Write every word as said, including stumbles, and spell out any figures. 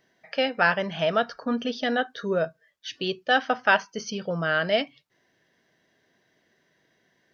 Werke waren heimatkundlicher Natur, später verfasste sie Romane,